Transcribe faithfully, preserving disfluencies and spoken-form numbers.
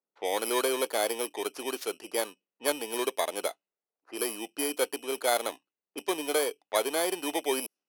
ഫോണിലൂടെയുള്ള കാര്യങ്ങൾ കുറച്ചുകൂടി ശ്രദ്ധിക്കാൻ ഞാൻ നിങ്ങളോട് പറഞ്ഞതാ. ചില യു പി ഐ തട്ടിപ്പുകൾ കാരണം ഇപ്പൊ നിങ്ങളുടെ പതിനായിരം രൂപ പോയി.